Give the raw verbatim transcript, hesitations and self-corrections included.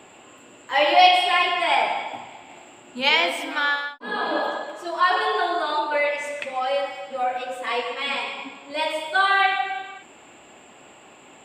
Are you excited? Yes, Mom. Good. So I will no longer spoil your excitement. Let's start.